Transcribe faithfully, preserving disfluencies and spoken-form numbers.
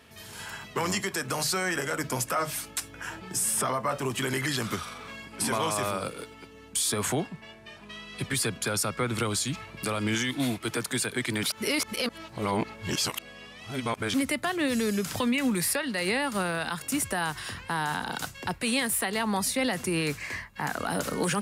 Mais on dit que t'es danseur et les gars de ton staff, ça va pas trop, tu les négliges un peu. C'est bah, vrai ou c'est faux? C'est faux. Et puis ça peut être vrai aussi, dans la mesure où peut-être que c'est eux qui n'étaient voilà. Ils sont... Je n'étais pas le, le, le premier ou le seul d'ailleurs euh, artiste à, à, à payer un salaire mensuel à tes, à, à, aux gens